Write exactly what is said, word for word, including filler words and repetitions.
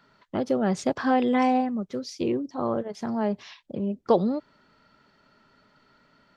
Nói chung là sếp hơi la một chút xíu thôi, rồi xong rồi ừ, cũng